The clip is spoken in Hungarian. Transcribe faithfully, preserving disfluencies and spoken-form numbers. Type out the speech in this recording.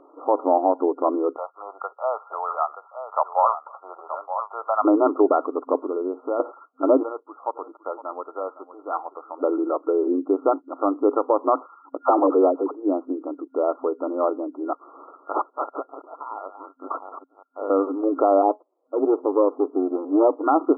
hatvanhat óta, mióta ezt mérik, az első olyan csapat, amely nem próbálkozott kapulövéssel. A negyvenöt plusz hatodik percben volt az első tizenhatoson belüli labda érintése a francia csapatnak, a támadóját egy ilyen szinten tudta elfolytani Argentína munkáját egyrészt az első félidő miatt, másrészt